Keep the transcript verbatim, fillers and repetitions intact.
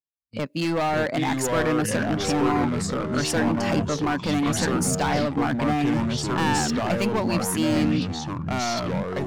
If you are an expert in a certain channel, or a certain type of marketing, a certain style of marketing, um, I think what we've seen... Um,